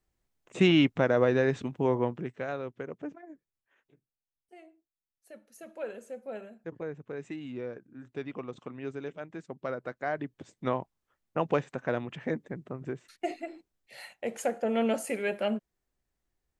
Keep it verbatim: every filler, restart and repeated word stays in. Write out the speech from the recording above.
Sí, para bailar es un poco complicado, pero pues bueno, Sí, se, se puede, se puede. se puede, se puede, sí, eh, te digo, los colmillos de elefante son para atacar y pues no, no puedes atacar a mucha gente, entonces, Exacto, no nos sirve tanto.